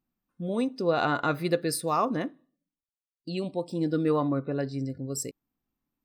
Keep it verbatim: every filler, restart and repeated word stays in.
muito a, a vida pessoal, né? E um pouquinho do meu amor pela Disney com vocês.